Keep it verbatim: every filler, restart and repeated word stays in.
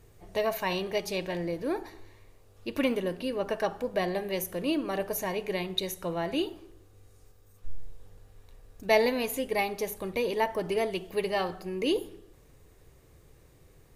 మెత్తగా ఫైన్గా చేయబడలేదు. ఇప్పుడు ఇందులోకి ఒక కప్పు బెల్లం వేసుకొని మరొకసారి గ్రైండ్ చేసుకోవాలి. బెల్లం వేసి గ్రైండ్ చేసుకుంటే ఇలా కొద్దిగా లిక్విడ్గా అవుతుంది.